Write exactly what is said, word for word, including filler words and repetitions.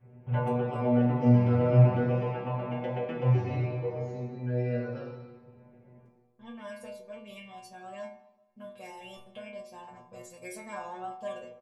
No, no, está súper bien, o sea, ahora nos queda bien regresar, pensé que se acababa más tarde.